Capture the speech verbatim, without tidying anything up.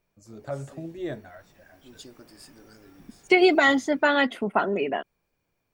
它是通电的，而且还是这一般是放在厨房里的。